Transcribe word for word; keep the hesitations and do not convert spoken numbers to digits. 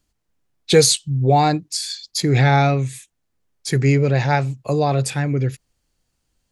just want to have to be able to have a lot of time with their